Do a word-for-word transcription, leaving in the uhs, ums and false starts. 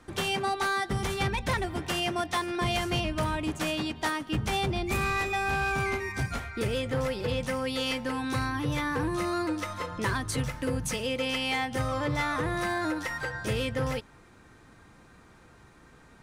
కేమో మాధుర్యమే తనువుకేమో తన్మయమే వాడి చేయి తాకితేనే నాలో ఏదో ఏదో ఏదో మాయా నా చుట్టూ చేరే అదోలా ఏదో